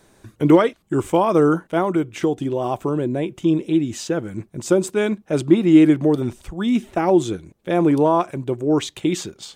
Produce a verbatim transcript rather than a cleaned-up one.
And Dwight, your father founded Schulte Law Firm in nineteen eighty-seven, and since then has mediated more than three thousand family law and divorce cases.